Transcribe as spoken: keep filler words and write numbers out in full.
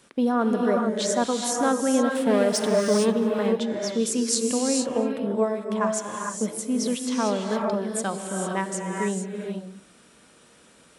Beyond the bridge, settled snugly in a forest of waving branches, we see storied old Warwick Castle, with Caesar's Tower lifting itself from the massive green.